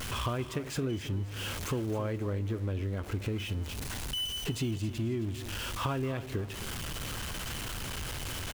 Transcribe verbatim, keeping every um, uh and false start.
high-tech solution for a wide range of measuring applications. It's easy to use, highly accurate,